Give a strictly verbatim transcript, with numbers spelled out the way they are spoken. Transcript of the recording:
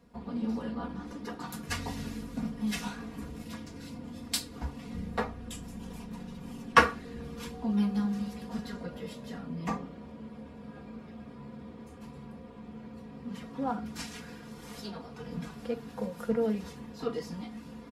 ここに汚れがあるなとじゃあ。ごめんな、お耳こちょこちょしちゃうね。うわ、昨日が取れた。結構黒い。そうですね。